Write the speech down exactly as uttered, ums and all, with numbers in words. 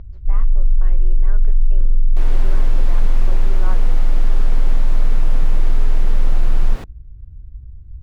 baffled by the amount of things he could learn without fully logging.